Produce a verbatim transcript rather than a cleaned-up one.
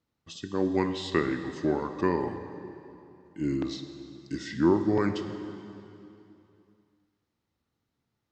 Last thing I want to say before I go is if you're going to